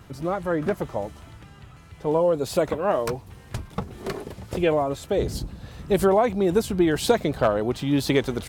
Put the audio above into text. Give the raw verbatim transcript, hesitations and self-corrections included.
It's not very difficult to lower the second row to get a lot of space. If you're like me, this would be your second car, which you use to get to the